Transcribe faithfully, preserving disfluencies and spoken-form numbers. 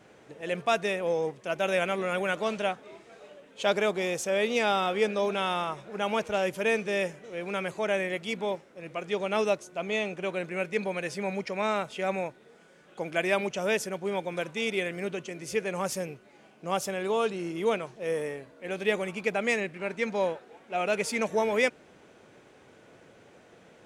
El empate o tratar de ganarlo en alguna contra. Ya creo que se venía viendo una, una muestra diferente, una mejora en el equipo. En el partido con Audax también creo que en el primer tiempo merecimos mucho más, llegamos con claridad muchas veces, no pudimos convertir y en el minuto ochenta y siete nos hacen, nos hacen el gol. Y, y bueno, eh, el otro día con Iquique también, en el primer tiempo la verdad que sí nos jugamos bien.